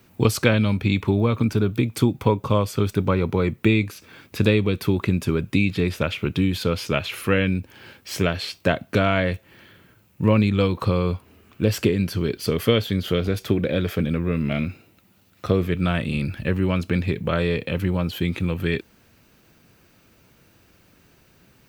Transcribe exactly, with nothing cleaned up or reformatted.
What's going on, people? Welcome to the Big Talk podcast hosted by your boy Biggs. Today we're talking to a D J slash producer slash friend slash that guy, Ronnie Loco. Let's get into it. So first things first, let's talk the elephant in the room, man. covid nineteen. Everyone's been hit by it. Everyone's thinking of it.